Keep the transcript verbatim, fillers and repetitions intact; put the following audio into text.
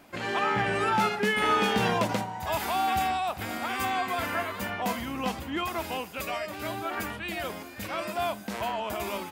I love you! Oh, hello, my friend. Oh, you look beautiful tonight. So good to see you. Hello. Oh, hello.